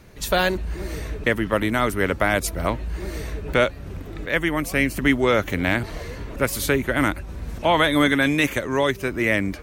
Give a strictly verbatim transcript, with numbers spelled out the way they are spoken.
It's fun. Everybody knows we had a bad spell, but everyone seems to be working now. That's the secret, isn't it? I reckon we're going to nick it right at the end.